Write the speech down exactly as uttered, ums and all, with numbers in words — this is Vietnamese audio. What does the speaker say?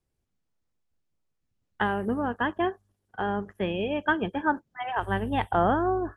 Ờ đúng rồi, có chứ. Ờ, sẽ có những cái homestay hoặc là cái nhà ở